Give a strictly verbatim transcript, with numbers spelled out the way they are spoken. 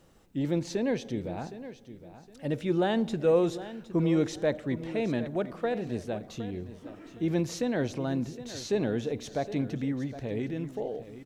Even sinners do that. And if you lend to those whom you expect repayment, what credit is that to you? Even sinners lend to sinners expecting to be repaid in full.